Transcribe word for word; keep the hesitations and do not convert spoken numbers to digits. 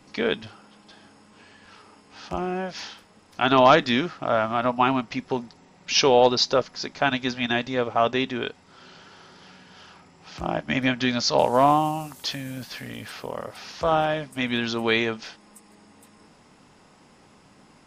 Good. Five. I know I do. Um, I don't mind when people show all this stuff because it kind of gives me an idea of how they do it. Five. Maybe I'm doing this all wrong. Two, three, four, five. Maybe there's a way of